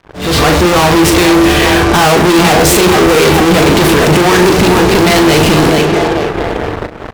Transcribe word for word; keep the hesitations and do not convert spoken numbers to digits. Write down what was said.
Just like we always do, uh, we have a safer way. If we have a different door that people come in, they can like